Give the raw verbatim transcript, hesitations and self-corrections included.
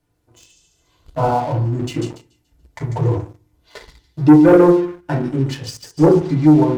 uh, on YouTube to grow. Develop an interest. What do you want